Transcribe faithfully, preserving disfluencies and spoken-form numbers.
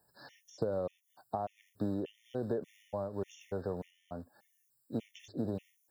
So I'd be a little bit more reserved around eating